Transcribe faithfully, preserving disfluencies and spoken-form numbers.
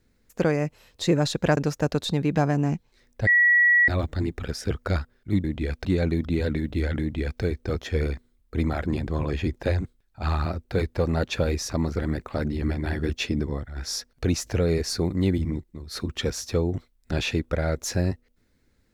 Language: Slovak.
stroje, či je vaše právo dostatočne vybavené. Tak dala pani profesorka, ľudia, ľudia, ľudia, ľudia, ľudia, to je to, čo je primárne dôležité. A to je to, na čo aj samozrejme kladieme najväčší dôraz. Prístroje sú nevyhnutnou súčasťou našej práce.